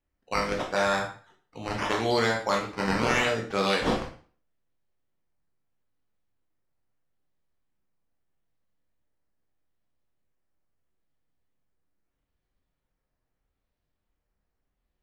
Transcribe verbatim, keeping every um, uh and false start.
cuando está como insegura, cuando tiene miedo y todo eso.